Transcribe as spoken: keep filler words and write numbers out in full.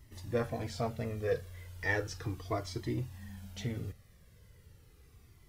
It's definitely something that adds complexity to